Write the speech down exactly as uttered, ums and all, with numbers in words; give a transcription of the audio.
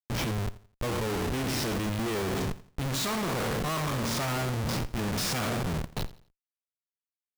of obesity is in some of the common signs and symptoms.